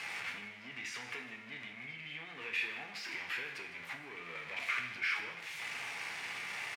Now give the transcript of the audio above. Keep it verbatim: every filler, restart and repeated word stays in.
des milliers, des centaines de milliers, des millions de références, et en fait, du coup, euh, avoir plus de choix.